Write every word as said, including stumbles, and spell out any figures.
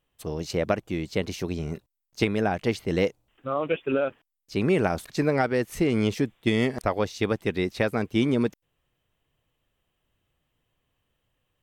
做前边就建的学个人，证明了这是的嘞。那这是了。证明了，现在俺们菜人学短，大伙西北地的，前上第一年么。